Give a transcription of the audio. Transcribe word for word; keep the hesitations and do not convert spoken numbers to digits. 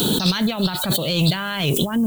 สามารถยอมรับกับตัวเองได้ว่า